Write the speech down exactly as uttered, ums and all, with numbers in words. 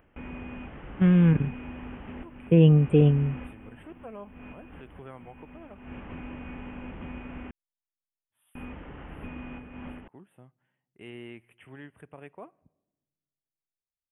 Hmm. Ding ding. C'est pas le shoot alors? Ouais, j'ai trouvé un bon copain là. C'est cool ça. Et tu voulais lui préparer quoi?